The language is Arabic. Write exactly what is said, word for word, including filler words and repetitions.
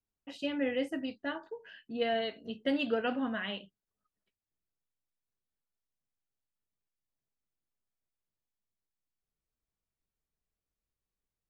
يعمل الريسبي بتاعته، ي- التاني يجربها معاه.